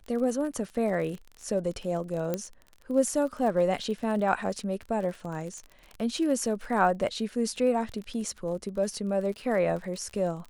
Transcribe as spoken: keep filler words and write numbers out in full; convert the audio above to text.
There was once a fairy, so the tale goes, who was so clever that she found out how to make butterflies, and she was so proud that she flew straight off to Peacepool to boast to Mother Carey of her skill.